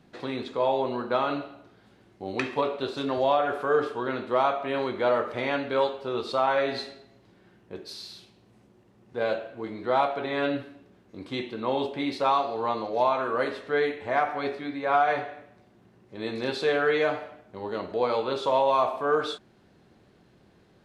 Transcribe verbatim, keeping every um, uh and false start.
Clean skull when we're done. When we put this in the water first, we're going to drop in. We've got our pan built to the size. It's that we can drop it in and keep the nose piece out. We'll run the water right straight halfway through the eye and in this area. And we're going to boil this all off first.